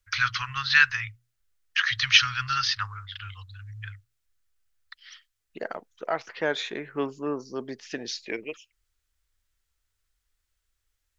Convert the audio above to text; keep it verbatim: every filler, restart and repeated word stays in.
Platon'dan ziyade tüketim çılgınlığı da sinemayı öldürüyor olabilir, bilmiyorum. Ya artık her şey hızlı hızlı bitsin istiyoruz.